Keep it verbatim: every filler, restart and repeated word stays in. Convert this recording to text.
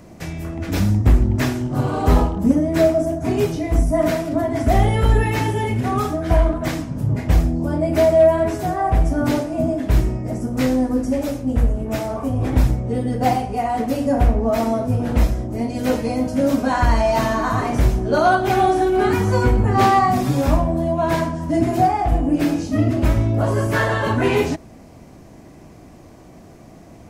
Really there was a preacher sang when his daddy would raise and he called him out. When they gathered around and started talking, there's somewhere that would take me walking. Through the backyard we go walking. Then you look into my eyes. Lord knows I'm not surprised. The only one who could ever reach me was the son of a preacher.